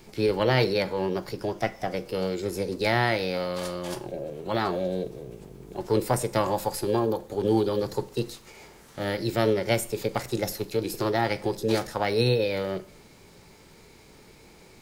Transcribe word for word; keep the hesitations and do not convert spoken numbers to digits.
Puis voilà, hier on a pris contact avec euh, José Riga et euh, on, voilà, on, encore une fois c'est un renforcement. Donc pour nous, dans notre optique, euh, Ivan reste et fait partie de la structure du Standard et continue à travailler. Et, euh,